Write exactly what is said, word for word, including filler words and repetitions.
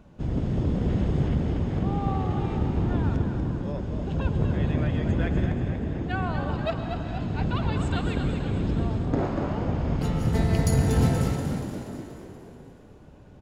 Anything like you expected? No. I thought my stomach was going to